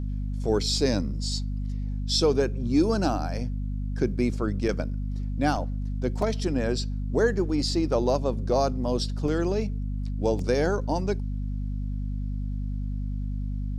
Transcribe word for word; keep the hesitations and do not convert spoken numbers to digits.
for sins, so that you and I could be forgiven. Now, the question is, where do we see the love of God most clearly? Well, there on the